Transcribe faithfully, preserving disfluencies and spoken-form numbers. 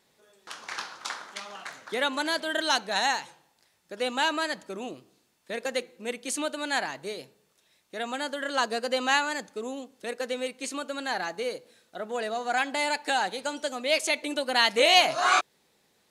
तेरा मना तो डर लग गया है, कदे मैं मेहनत करूं फिर कदे मेरी किस्मत में ना रह दे। तेरा मना तो डर लग गया, कदे मैं मेहनत करूं फिर कदे मेरी किस्मत में ना रह दे। और बोले बाबा वरांडा रखा कि कम से कम एक सेटिंग तो करा दे।